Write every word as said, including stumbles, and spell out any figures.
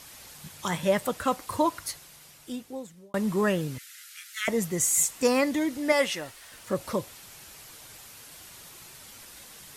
A half a cup cooked equals one grain. That is the standard measure for cooked.